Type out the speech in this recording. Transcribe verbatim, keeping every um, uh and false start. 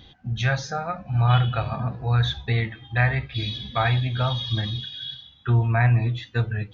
Jasa Marga was paid directly by the government to manage the bridge.